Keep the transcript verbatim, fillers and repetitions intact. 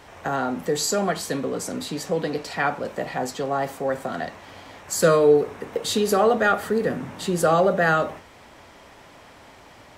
Um, there's so much symbolism. She's holding a tablet that has July fourth on it. So she's all about freedom. She's all about